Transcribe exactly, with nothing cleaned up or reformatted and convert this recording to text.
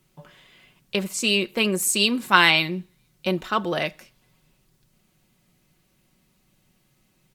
if see, things seem fine in public,